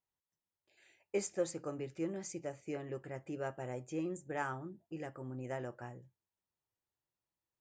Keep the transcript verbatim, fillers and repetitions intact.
Esto se convirtió en una situación lucrativa para James Brown y la comunidad local.